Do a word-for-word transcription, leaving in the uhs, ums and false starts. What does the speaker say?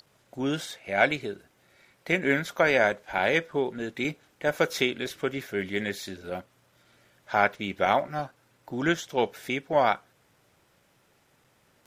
Guds herlighed, den ønsker jeg at pege på med det, der fortælles på de følgende sider. Hartvig Wagner, Gullestrup, februar